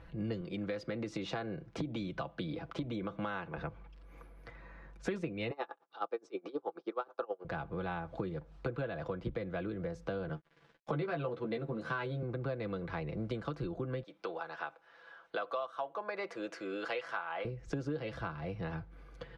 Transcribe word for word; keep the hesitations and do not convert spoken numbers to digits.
หนึ่ง investment decision ที่ดีต่อปีครับที่ดีมากๆนะครับซึ่งสิ่งนี้เนี่ยเป็นสิ่งที่ผมคิดว่าตรงกับเวลาคุยกับเพื่อนๆหลายๆคนที่เป็น value investor เนาะคนที่เป็นลงทุนเน้นคุณค่ายิ่งเพื่อนๆในเมืองไทยเนี่ยจริงๆเขาถือหุ้นไม่กี่ตัวนะครับแล้วก็เขาก็ไม่ได้ถือถือขายขายซื้อซื้อขายขายนะครับ